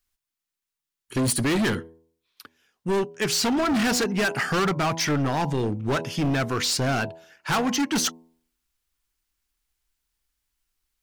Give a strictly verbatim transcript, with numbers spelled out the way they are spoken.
Pleased to be here. Well, if someone hasn't yet heard about your novel, What He Never Said, how would you describe